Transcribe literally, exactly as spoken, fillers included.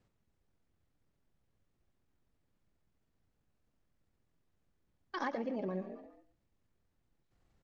Ah, también tiene mi hermano.